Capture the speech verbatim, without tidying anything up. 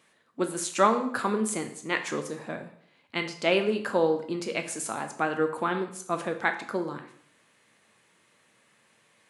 was the strong common sense natural to her, and daily called into exercise by the requirements of her practical life.